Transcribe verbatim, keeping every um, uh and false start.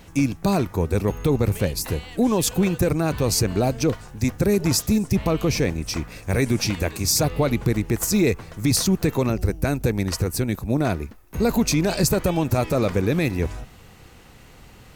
Il palco del Rocktoberfest, uno squinternato assemblaggio di tre distinti palcoscenici, reduci da chissà quali peripezie vissute con altrettante amministrazioni comunali. La cucina è stata montata alla Belle Meglio.